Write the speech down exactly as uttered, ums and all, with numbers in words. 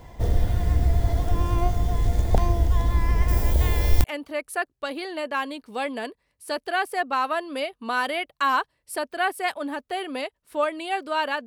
एन्थ्रेक्सक पहिल नैदानिक वर्णन सत्रह सए बावन मे मारेट आ सत्रह सए उनहत्तरि मे फोरनियर द्वारा